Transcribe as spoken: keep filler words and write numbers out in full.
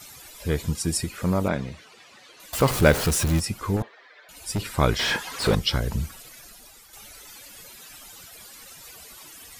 rächen sie sich von alleine. Doch bleibt das Risiko, sich falsch zu entscheiden.